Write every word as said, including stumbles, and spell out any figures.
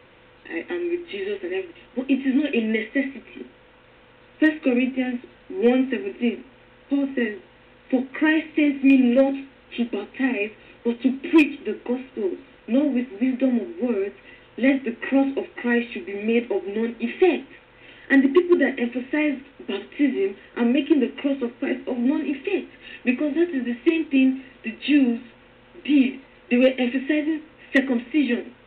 I am with Jesus and everything. But it is not a necessity. First Corinthians one seventeen, Paul says, for Christ sent me not to baptize, but to preach the gospel, not with wisdom of words, lest the cross of Christ should be made of none effect. And the people that emphasize baptism are making the cross of Christ of none effect, because that is the same thing the Jews did. They were emphasizing circumcision.